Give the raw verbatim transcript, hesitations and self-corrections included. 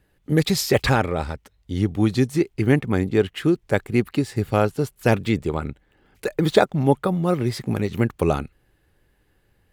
مےٚ چھےٚ سیٹھاہ راحت یہ بوزتھ ز ایونٹ منیجر چھ تقریب کس حفاظتس ترجیح دوان تہٕ أمس چھ اکھ مکمل رسک مینجمنٹ پلان۔